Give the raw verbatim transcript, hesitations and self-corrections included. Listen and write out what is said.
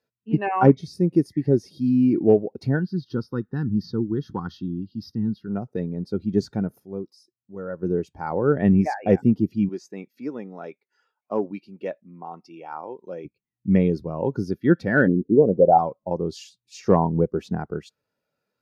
You know, I just think it's because he, well, Terrence is just like them. He's so wish-washy. He stands for nothing. And so he just kind of floats wherever there's power. And he's, yeah, yeah. I think if he was think, feeling like, oh, we can get Monty out, like, may as well. Because if you're Terrence, you want to get out all those sh- strong whippersnappers.